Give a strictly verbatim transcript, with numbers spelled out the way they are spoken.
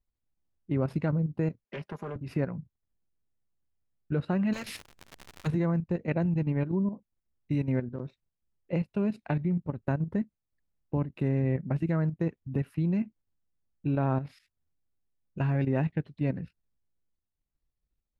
Y básicamente esto fue lo que hicieron. Los ángeles básicamente eran de nivel uno y de nivel dos. Esto es algo importante porque básicamente define las, las habilidades que tú tienes.